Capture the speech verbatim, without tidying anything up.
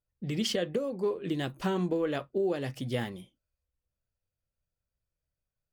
Dirisha dogo lina pambo la ua la kijani.